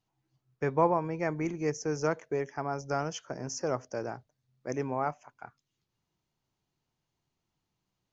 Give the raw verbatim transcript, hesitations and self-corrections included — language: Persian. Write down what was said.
به بابام میگم بیل گیتس و زاکبرگ هم از دانشگاه انصراف دادن ولی موفقن.